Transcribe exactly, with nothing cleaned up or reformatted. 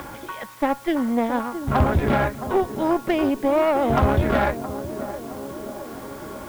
Yes, I do now. I want you back. Ooh, ooh, baby. I want you back.